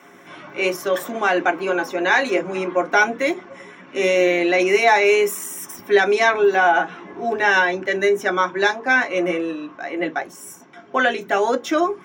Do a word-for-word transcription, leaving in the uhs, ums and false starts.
Eso suma al Partido Nacional y es muy importante. Eh, la idea es flamear la, una intendencia más blanca en el, en el país. Por la lista ocho.